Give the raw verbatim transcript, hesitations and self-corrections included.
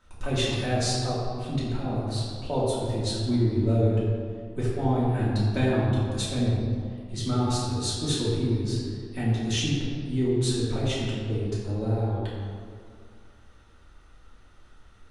Patient S, up twenty pounds, plods with his weary load. With wine and bound the spending, his master's whistle hears, and the sheep yields her patient bleat aloud.